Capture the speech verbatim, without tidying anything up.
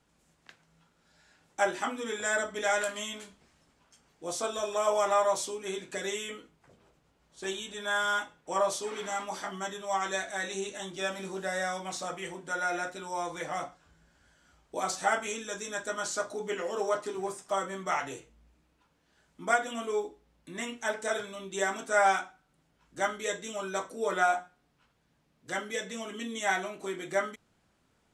الحمد لله رب العالمين وصلى الله على رسوله الكريم سيدنا ورسولنا محمد وعلى آله أنجام الهدايا ومصابيح الدلالات الواضحة وأصحابه الذين تمسكوا بالعروة الوثقى من بعده بعد نلو نين التر ننديامتا غامبيا دينول لكولا غامبيا دينول مني علونكو بغامبيا